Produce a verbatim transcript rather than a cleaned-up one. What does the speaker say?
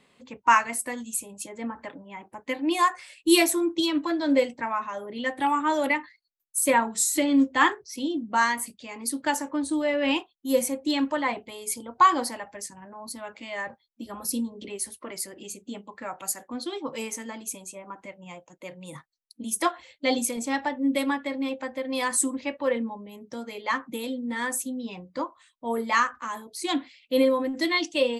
que paga estas licencias de maternidad y paternidad, y es un tiempo en donde el trabajador y la trabajadora se ausentan, ¿sí? Van, se quedan en su casa con su bebé y ese tiempo la E P S lo paga, o sea, la persona no se va a quedar, digamos, sin ingresos por eso, ese tiempo que va a pasar con su hijo. Esa es la licencia de maternidad y paternidad. ¿Listo? La licencia de, de maternidad y paternidad surge por el momento de la, del nacimiento o la adopción. En el momento en el que